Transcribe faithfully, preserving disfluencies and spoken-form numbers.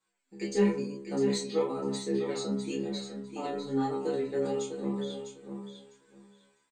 Aquest jardí també es troba a les pedres antigues a les naves de Ribera dels Tors.